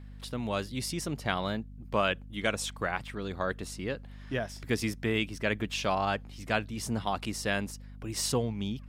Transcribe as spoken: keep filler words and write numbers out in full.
them was you see some talent, but you got to scratch really hard to see it. Yes. Because he's big, he's got a good shot, he's got a decent hockey sense, but he's so meek.